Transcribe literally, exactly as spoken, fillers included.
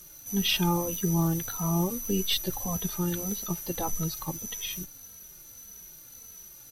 Nashao-Yuan Kao reached the quarterfinals of the doubles competition.